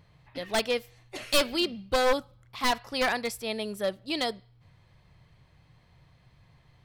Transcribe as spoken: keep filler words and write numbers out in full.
Like, if if we both have clear understandings of, you know,